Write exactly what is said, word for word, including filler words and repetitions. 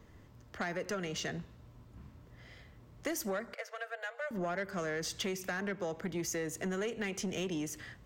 Private donation. This work is one of a number of watercolors Chase Vanderbilt produces in the late nineteen eighties